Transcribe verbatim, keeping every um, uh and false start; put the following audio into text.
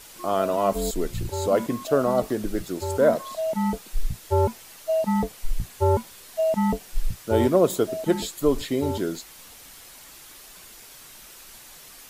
on-off switches, so I can turn off individual steps. Now you notice that the pitch still changes